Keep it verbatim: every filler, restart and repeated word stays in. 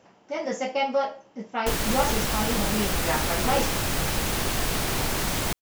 Then the second bird, the fly, yours is flying away. Yeah, flying. Mine is